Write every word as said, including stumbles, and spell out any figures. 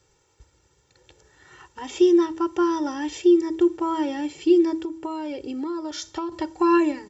афина попала афина тупая афина тупая и мало что такое